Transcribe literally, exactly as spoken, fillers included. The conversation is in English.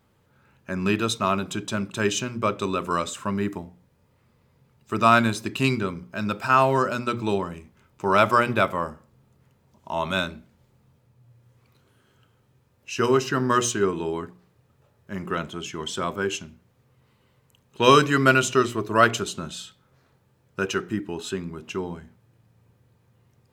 And lead us not into temptation, but deliver us from evil. For thine is the kingdom, and the power, and the glory, forever and ever. Amen. Show us your mercy, O Lord, and grant us your salvation. Clothe your ministers with righteousness. Let your people sing with joy.